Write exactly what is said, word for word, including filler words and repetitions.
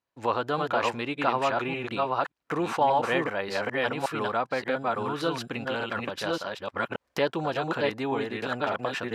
वहदम काश्मीरी कहवा green tea true form red rice आनी flora pattern nozzle sprinkler करपाचे आसा. ते तूं म्हज्या खरेदी वळेरेंतल्यान काडपाक शकता?